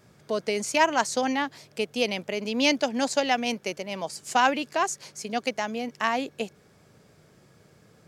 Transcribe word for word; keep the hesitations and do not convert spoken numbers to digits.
Potenciar la zona que tiene emprendimientos, no solamente tenemos fábricas, sino que también hay